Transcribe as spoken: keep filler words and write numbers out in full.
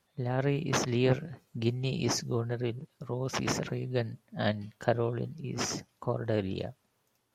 Larry is Lear, Ginny is Goneril, Rose is Regan, and Caroline is Cordelia.